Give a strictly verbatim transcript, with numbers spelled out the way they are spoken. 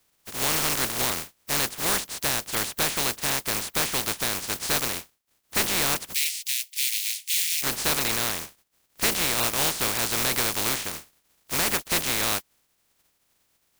one hundred one, and its worst stats are special attack and special defense at seventy. Pidgeot one seventy-nine. Pidgeot also has a Mega Evolution. Mega Pidgeot